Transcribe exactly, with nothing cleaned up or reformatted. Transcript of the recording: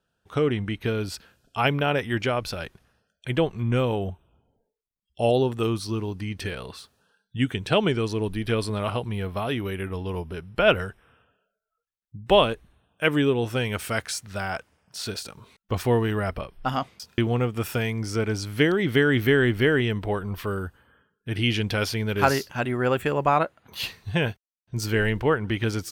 coding because I'm not at your job site. I don't know all of those little details. You can tell me those little details and that'll help me evaluate it a little bit better. But every little thing affects that system. Before we wrap up, uh-huh. one of the things that is very, very, very, very important for adhesion testing that is... How do you, how do you really feel about it? It's very important because it's